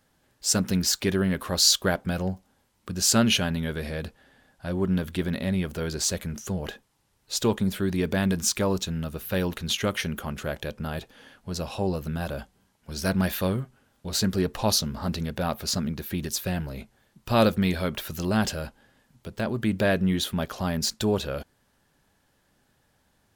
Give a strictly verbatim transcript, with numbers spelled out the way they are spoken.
Something skittering across scrap metal. With the sun shining overhead, I wouldn't have given any of those a second thought. Stalking through the abandoned skeleton of a failed construction contract at night was a whole other matter. Was that my foe? Or simply a possum hunting about for something to feed its family? Part of me hoped for the latter, but that would be bad news for my client's daughter.